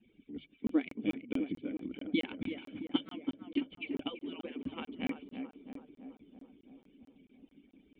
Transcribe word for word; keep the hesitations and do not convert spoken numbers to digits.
Right, that, right. That's exactly what happened. Yeah, yeah, yeah. Um, just to give a little bit of context,